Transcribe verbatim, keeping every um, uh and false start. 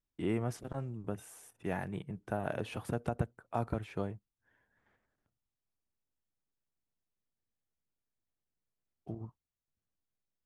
ايه مثلا؟ بس يعني انت الشخصية بتاعتك اكر شوية. و...